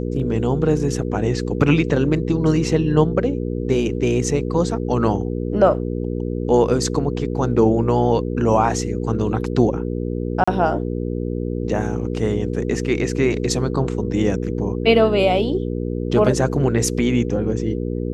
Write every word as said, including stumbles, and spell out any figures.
Si me nombras, desaparezco. Pero literalmente uno dice el nombre de, de esa cosa o no. No. O es como que cuando uno lo hace, cuando uno actúa. Ajá. Ya, ok. Entonces, es que, es que eso me confundía, tipo. Pero ve ahí. Yo por... pensaba como un espíritu, algo así.